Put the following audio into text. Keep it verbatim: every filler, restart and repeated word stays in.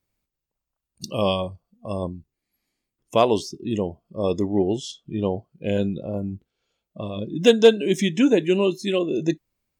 uh, um, follows, you know, uh, the rules, you know, and and uh, then then if you do that, you'll notice, you know, the, the